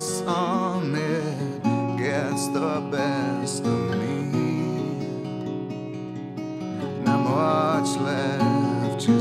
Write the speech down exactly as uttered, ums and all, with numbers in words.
Summit gets the best of me. Not much left.